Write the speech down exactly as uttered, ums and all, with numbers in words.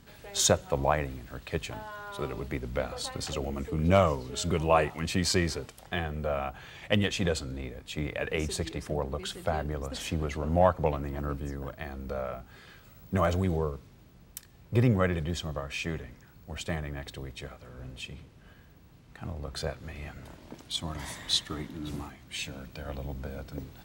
set the lighting in her kitchen so that it would be the best. This is a woman who knows good light when she sees it, and uh, and yet she doesn't need it. She, at age sixty-four, looks fabulous. She was remarkable in the interview, and uh, you know, as we were getting ready to do some of our shooting, we're standing next to each other, and she kind of looks at me and sort of straightens my shirt there a little bit, and